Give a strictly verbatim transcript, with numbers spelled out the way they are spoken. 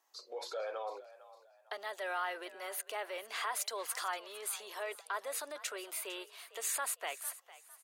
What's going on? Another eyewitness, Kevin, has told Sky News he heard others on the train say the suspects